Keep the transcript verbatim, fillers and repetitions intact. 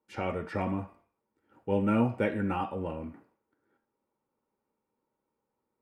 childhood trauma, well, know that you're not alone.